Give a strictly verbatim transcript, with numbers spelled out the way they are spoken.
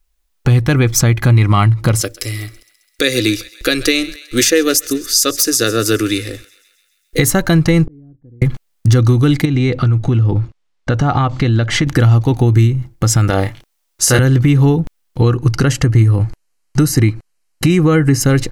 बेहतर वेबसाइट का निर्माण कर सकते हैं। पहली, कंटेंट विषय वस्तु सबसे ज़्यादा ज़रूरी है। ऐसा कंटेंट तैयार करें जो गूगल के लिए अनुकूल हो तथा आपके लक्षित ग्राहकों को भी पसंद आए, सरल भी हो और उत्कृष्ट भी हो। दूसरी, कीवर्ड रिसर्च